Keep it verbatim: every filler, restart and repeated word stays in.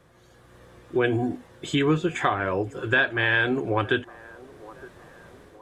When he was a child, that man wanted